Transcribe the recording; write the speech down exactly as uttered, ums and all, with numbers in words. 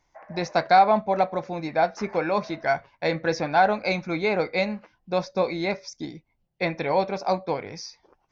Destacaban por la profundidad psicológica e impresionaron e influyeron en Dostoievski, entre otros autores.